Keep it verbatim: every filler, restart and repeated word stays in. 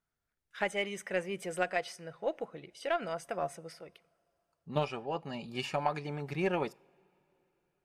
Хотя риск развития злокачественных опухолей все равно оставался высоким. Но животные еще могли мигрировать